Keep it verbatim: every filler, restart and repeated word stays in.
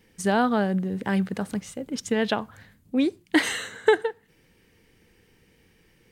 heures de Harry Potter cinq six sept et j'étais là genre oui.